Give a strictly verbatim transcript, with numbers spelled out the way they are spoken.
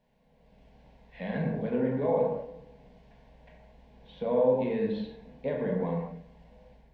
and whither it goeth, so is everyone